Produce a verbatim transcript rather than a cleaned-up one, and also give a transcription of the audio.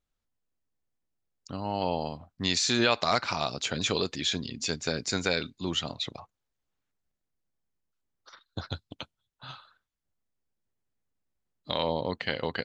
哦，你是要打卡全球的迪士尼，现在正在路上是吧？哦，OK OK，